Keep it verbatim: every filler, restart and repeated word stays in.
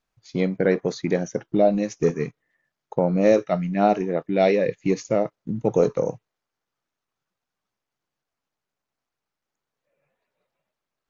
Siempre hay posibilidades de hacer planes desde comer, caminar, ir a la playa, de fiesta, un poco de todo.